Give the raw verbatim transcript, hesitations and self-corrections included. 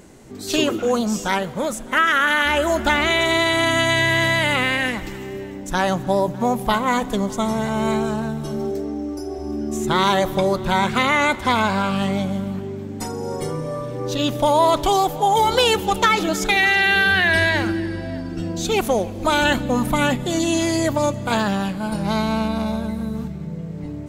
Chifu impai umpai sai hộp một phá tình xa sai phụ thả hát thai Chifu thu phụ mi phụ tay dù xa Chifu mai hùng phá hi vô ta